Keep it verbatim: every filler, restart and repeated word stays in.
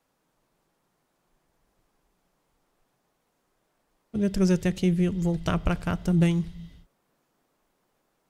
Poderia trazer até aqui e voltar pra cá também.